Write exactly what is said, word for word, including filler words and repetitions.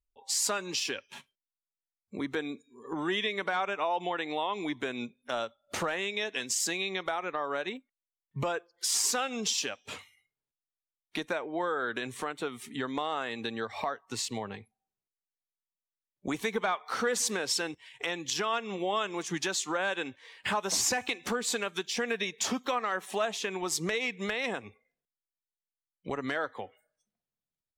sonship. We've been reading about it all morning long. We've been uh, praying it and singing about it already. But sonship, get that word in front of your mind and your heart this morning. We think about Christmas and, and John one, which we just read, and how the second person of the Trinity took on our flesh and was made man. What a miracle.